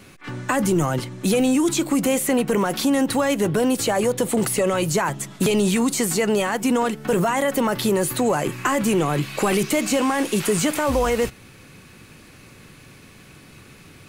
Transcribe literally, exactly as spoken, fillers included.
Adinol, jeni ju që kujdeseni për makinën tuaj dhe bëni që ajo të funksionoj gjatë. Jeni ju që zgjedhni Adinol për vajrat e makinës tuaj. Adinol, kualitet gjerman i të gjitha llojeve.